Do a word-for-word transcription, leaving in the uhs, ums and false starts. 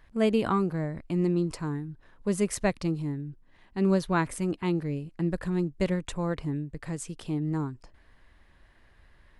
Lady Ongar, in the meantime, was expecting him, and was waxing angry and becoming bitter toward him because he came not.